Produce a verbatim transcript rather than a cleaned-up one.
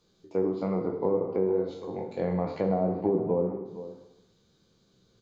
¿Te gustan los deportes? Como que más que nada el fútbol.